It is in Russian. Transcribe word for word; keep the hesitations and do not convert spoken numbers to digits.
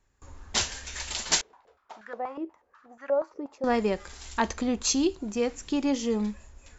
говорит взрослый человек отключи детский режим